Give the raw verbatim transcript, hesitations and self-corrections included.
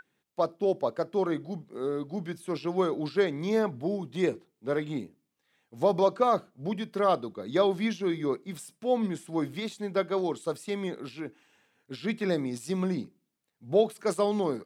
потопа, который губит все живое, уже не будет, дорогие. В облаках будет радуга. Я увижу ее и вспомню свой вечный договор со всеми жителями земли. Бог сказал мною: